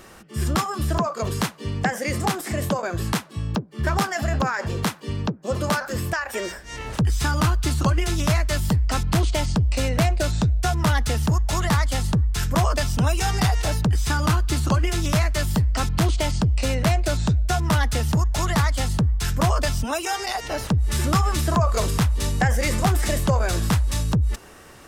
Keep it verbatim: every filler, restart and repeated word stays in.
З Новим роком та з Різдвом з Христовим. Come on everybody! Готувати стартінг. Салатис, олів'єтес, капустес, креветос, томатес, курячес, шпротес, майонетес. Салатис, олів'єтес, капустес, креветос, томатес, курячес, шпротес, майонетес. З Новим роком та з Різдвом з Христовим.